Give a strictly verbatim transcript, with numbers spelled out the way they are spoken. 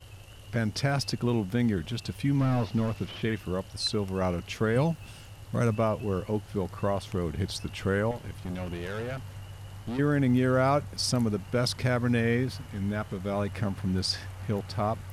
Fantastic little vineyard just a few miles north of Schaefer up the Silverado Trail, right about where Oakville Crossroad hits the trail, if you know the area. Year in and year out, some of the best Cabernets in Napa Valley come from this hilltop.